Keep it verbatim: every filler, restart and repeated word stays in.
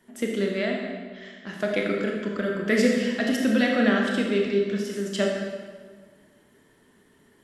citlivě a fakt jako krok po kroku. Takže ať už to byly jako návštěvy, kdy prostě za začátku